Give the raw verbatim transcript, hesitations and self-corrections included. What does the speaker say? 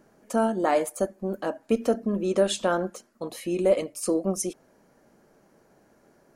leisteten erbitterten Widerstand und viele entzogen sich